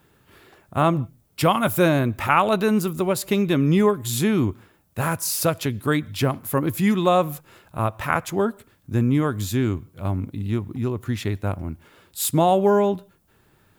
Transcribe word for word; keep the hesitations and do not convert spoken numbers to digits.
Um, Jonathan, Paladins of the West Kingdom, New York Zoo. That's such a great jump from, if you love uh, patchwork, the New York Zoo, um, you, you'll appreciate that one. Small World,